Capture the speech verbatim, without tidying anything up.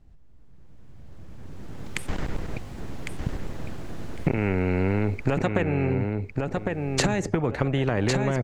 อืมแล้วถ้าเป็นแล้วถ้าเป็นใช่สปิลเบิร์กทำดีหลายเรื่องมาก